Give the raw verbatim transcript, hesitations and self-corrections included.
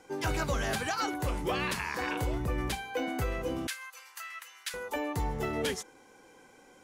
Jag kan vara överallt! Wow!